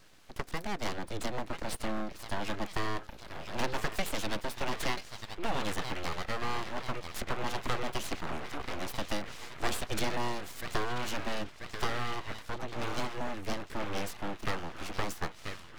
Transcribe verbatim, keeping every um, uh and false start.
To prawda, no to idziemy po prostu w to, żeby ta, żeby ta kwestia, żeby to stulecie było niezapomniane, bo no to super może pragmatycznie powiem, niestety właśnie idziemy w to, żeby ta odpadek miała jedną wielką miejską plamę. Proszę Państwa,